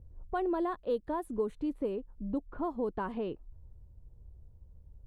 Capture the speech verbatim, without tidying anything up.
पण मला एकाच गोष्टीचे दुःख होत आहे.